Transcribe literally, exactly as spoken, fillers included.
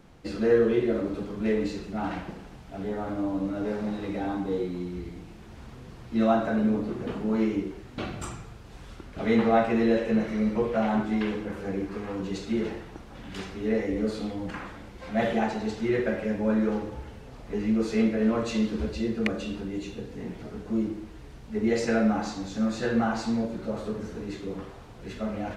I Soler Orili hanno avuto problemi settimane, avevano, non avevano nelle gambe i, i novanta minuti, per cui avendo anche delle alternative importanti ho preferito gestire. gestire io sono, a me piace gestire perché voglio, esigo sempre non al cento per cento ma al centodieci per cento, per cui devi essere al massimo, se non sei al massimo piuttosto preferisco risparmiare.